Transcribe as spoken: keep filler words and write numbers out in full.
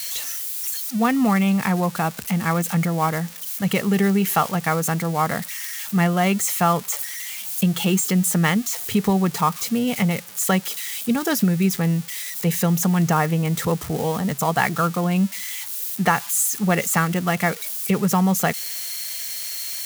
One morning, I woke up and I was underwater. Like, it literally felt like I was underwater. My legs felt encased in cement. People would talk to me, and it's like, you know those movies when they film someone diving into a pool and it's all that gurgling? That's what it sounded like. I, it was almost like